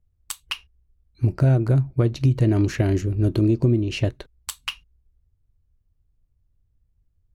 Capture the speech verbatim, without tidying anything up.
mukaaga wagigaita na mushanju nootunga ikumi n'ishatu.